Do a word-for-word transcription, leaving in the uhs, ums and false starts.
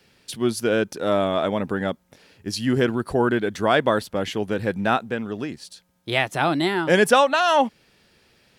was that uh, I want to bring up is you had recorded a Dry Bar special that had not been released. Yeah, it's out now. And it's out now.